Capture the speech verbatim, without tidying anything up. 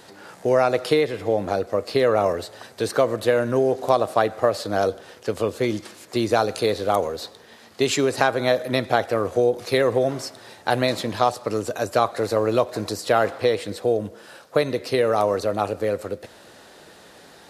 who are allocated home help or care hours discovered there are no qualified personnel to fulfil these allocated hours. The issue is having a, an impact on home, care homes and mainstream hospitals, as doctors are reluctant to discharge patients home when the care hours are not available for the patient.